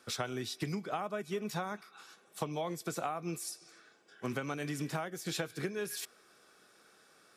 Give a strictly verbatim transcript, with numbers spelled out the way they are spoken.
Wahrscheinlich genug Arbeit jeden Tag, von morgens bis abends. Und wenn man in diesem Tagesgeschäft drin ist,